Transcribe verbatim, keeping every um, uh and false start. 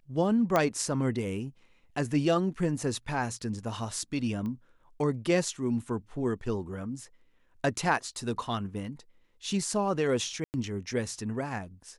One bright summer day, as the young princess passed into the hospitium, or guest room for poor pilgrims, attached to the convent, she saw there a stranger dressed in rags.